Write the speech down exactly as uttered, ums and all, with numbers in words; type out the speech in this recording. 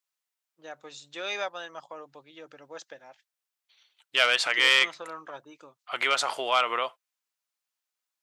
Ya, pues yo iba a ponerme a jugar un poquillo, pero puedo esperar. Ya ves, aquí, solo un ratico. Aquí vas a jugar, bro.